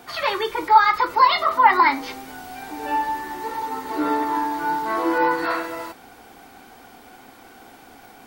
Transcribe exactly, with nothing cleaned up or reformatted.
Maybe we could go out to play before lunch.